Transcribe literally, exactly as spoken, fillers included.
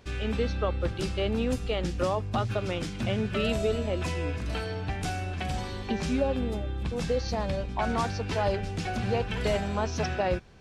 in this property, then you can drop a comment and we will help you. If you are new to this channel or not subscribed yet, then must subscribe